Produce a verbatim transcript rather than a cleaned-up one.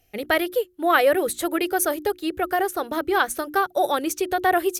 ଜାଣିପାରେ କି ମୋ ଆୟର ଉତ୍ସଗୁଡ଼ିକ ସହିତ କି ପ୍ରକାର ସମ୍ଭାବ୍ୟ ଆଶଙ୍କା ଓ ଅନିଶ୍ଚିତତା ରହିଛି?